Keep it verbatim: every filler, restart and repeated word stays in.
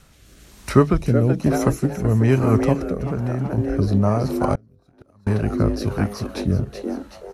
Triple Kenobi verfügt über mehrere Tochterunternehmen, um Personal vor allem in Südamerika zu rekrutieren.